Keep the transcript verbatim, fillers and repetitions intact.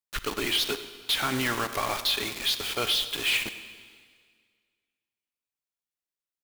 believes that Tanya Rabati is the first edition